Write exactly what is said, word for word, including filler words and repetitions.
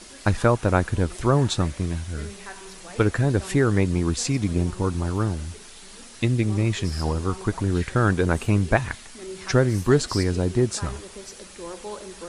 I felt that I could have thrown something at her, but a kind of fear made me recede again toward my room. Indignation, however, quickly returned, and I came back, treading briskly as I did so.